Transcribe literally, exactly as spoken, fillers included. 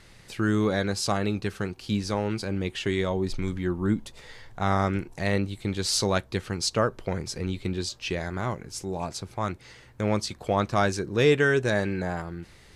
through and assigning different key zones, and make sure you always move your root. Um, and you can just select different start points and you can just jam out. It's lots of fun. Then once you quantize it later, then um,